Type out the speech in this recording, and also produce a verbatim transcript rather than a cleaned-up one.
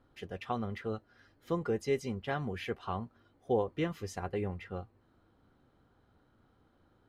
指的超能车，风格接近詹姆士庞或蝙蝠侠的用车。